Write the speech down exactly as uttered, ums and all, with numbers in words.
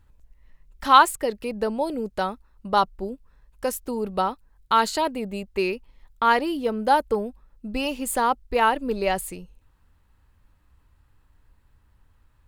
ਖ਼ਾਸ ਕਰਕੇ ਦੱਮੋਂ ਨੂੰ ਤਾਂ ਬਾਪੂ, ਕਸਤੂਰਬਾ, ਆਸ਼ਾ ਦੀਦੀ ਤੇ ਆਰੀ ਯਮਦਾ ਤੋਂ ਬੇਹਿਸਾਬ ਪਿਆਰ ਮਿਲਿਆ ਸੀ.